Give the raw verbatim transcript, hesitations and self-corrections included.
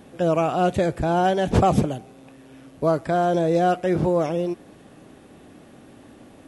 قراءته كانت فصلا، وكان يقف عند